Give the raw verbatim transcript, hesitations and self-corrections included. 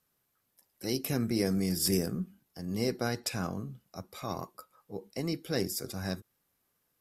They can be a museum, a nearby town, a park, or any place that I have